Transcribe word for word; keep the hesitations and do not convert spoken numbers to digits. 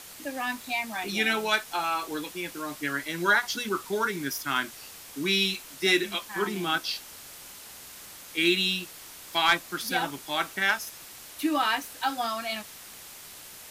The wrong camera. You know what? Uh, we're looking at the wrong camera, and we're actually recording this time. We did uh, pretty much eighty-five percent yep. of a podcast. To us alone, and